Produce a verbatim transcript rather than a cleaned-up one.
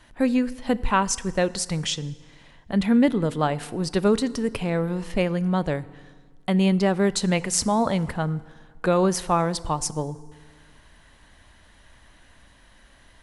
Her youth had passed without distinction, and her middle of life was devoted to the care of a failing mother, and the endeavour to make a small income go as far as possible.